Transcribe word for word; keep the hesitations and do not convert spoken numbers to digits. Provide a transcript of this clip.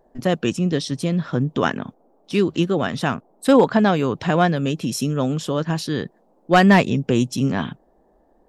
在北京的时间很短哦，只有一个晚上，所以我看到有台湾的媒体形容说它是 one night in 北京啊。